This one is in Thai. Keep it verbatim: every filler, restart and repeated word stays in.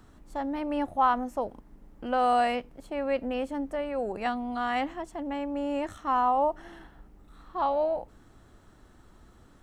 ฉันไม่มีความสุขเลยชีวิตนี้ฉันจะอยู่ยังไงถ้าฉันไม่มีเขาเขา